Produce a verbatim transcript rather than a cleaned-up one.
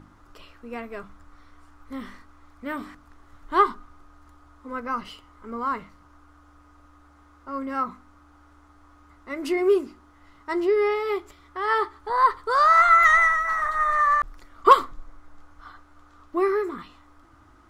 Okay, we gotta go. No. No. Ah! Oh my gosh, I'm alive. Oh no. I'm dreaming. I'm dreaming. Ah! Ah! Ah! Oh! Where am I?